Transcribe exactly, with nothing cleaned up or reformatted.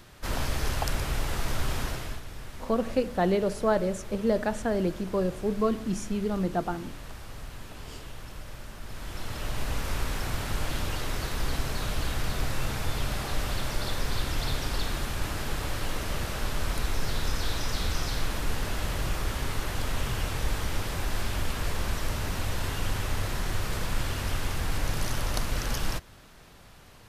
Jorge Calero Suárez es la casa del equipo de fútbol Isidro Metapán.